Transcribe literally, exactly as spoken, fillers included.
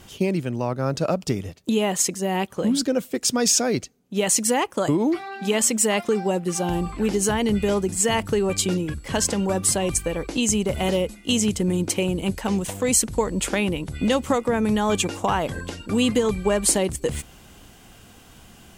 Can't even log on to update it. Yes, exactly. Who's going to fix my site? Yes, exactly. Who? Yes, exactly. Web design. We design and build exactly what you need. Custom websites that are easy to edit, easy to maintain, and come with free support and training. No programming knowledge required. We build websites that